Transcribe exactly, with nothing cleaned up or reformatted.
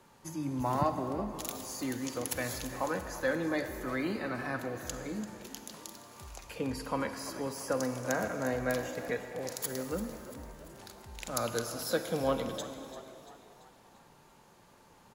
This is the Marvel series of Phantom Comics. They only made three, and I have all three. King's Comics was selling that, and I managed to get all three of them. Uh, there's a second one in between.